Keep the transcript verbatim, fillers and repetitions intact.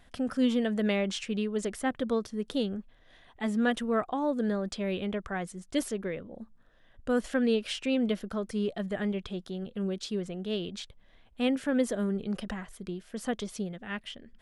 conclusion of the marriage treaty was acceptable to the king, as much were all the military enterprises disagreeable, both from the extreme difficulty of the undertaking in which he was engaged, and from his own incapacity for such a scene of action.